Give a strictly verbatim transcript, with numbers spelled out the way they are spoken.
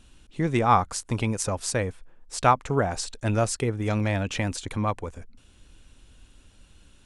Here the ox, thinking itself safe, stopped to rest, and thus gave the young man a chance to come up with it.